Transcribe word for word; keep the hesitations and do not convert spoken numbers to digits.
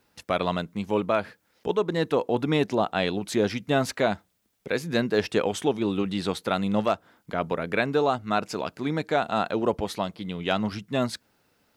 v parlamentných voľbách. Podobne to odmietla aj Lucia Žitňanská. Prezident ešte oslovil ľudí zo strany Nova, Gábora Grendela, Marcela Klimeka a europoslankyňu Janu Žitňanskú.